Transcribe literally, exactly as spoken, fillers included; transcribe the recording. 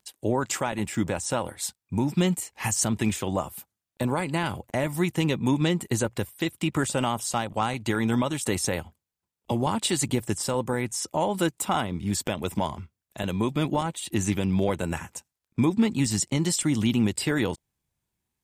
or tried and true bestsellers, Movement has something she'll love. And right now, everything at Movement is up to fifty percent off site-wide during their Mother's Day sale. A watch is a gift that celebrates all the time you spent with Mom. And a Movement watch is even more than that. Movement uses industry-leading materials